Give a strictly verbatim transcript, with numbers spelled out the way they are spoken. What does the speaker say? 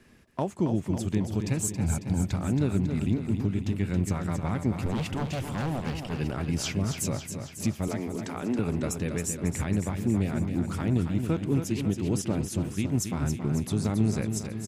Aufgerufen zu den Protesten hatten unter anderem die linken Politikerin Sarah Wagenknecht und die Frauenrechtlerin Alice Schwarzer. Sie verlangen unter anderem, dass der Westen keine Waffen mehr an die Ukraine liefert und sich mit Russland zu Friedensverhandlungen zusammensetzt.